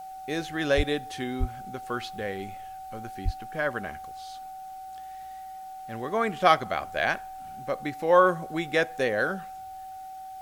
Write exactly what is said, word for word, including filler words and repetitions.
is related to the first day of the Feast of Tabernacles. And we're going to talk about that, but before we get there,